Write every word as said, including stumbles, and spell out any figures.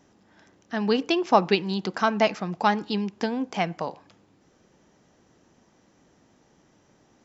I'm waiting for Brittney to come back from Kuan Im Tng Temple